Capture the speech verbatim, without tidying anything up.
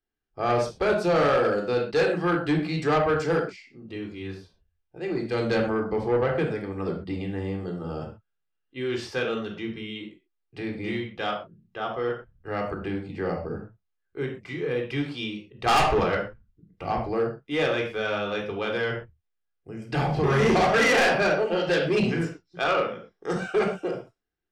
Uh, Spencer, the Denver Dookie Dropper Church. Dookies. I think we've done Denver before, but I couldn't think of another D name. And uh, you said on the Doopy... Dookie. Do, Dopper? Dropper, Dookie, Dropper. Uh, do, uh, Dookie, Doppler. Doppler? Yeah, like the like the weather. Like the Doppler radar? Yeah, I don't know what that means. I don't know.